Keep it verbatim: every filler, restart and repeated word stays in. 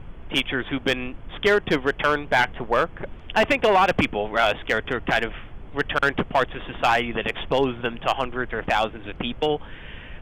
teachers who've been scared to return back to work. I think a lot of people are uh, scared to kind of return to parts of society that expose them to hundreds or thousands of people.